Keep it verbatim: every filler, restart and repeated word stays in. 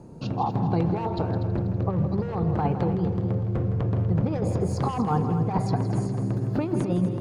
by water or blown by the wind. This is common in deserts. Freezing